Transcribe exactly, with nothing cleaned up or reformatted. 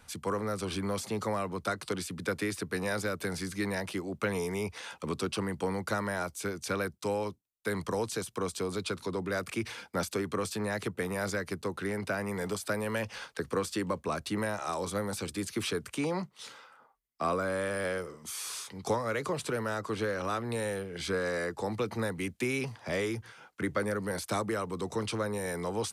si porovnať so živnostníkom alebo tak, ktorý si pýta tie isté peniaze a ten zisk je nejaký úplne iný, lebo to, čo my ponúkame a celé to, ten proces proste od začiatku do bliadky nás stojí proste nejaké peniaze a keď toho klienta ani nedostaneme, tak proste iba platíme a ozveme sa vždycky všetkým, ale rekonštruujeme akože hlavne, že kompletné byty, hej, prípadne robíme stavby alebo dokončovanie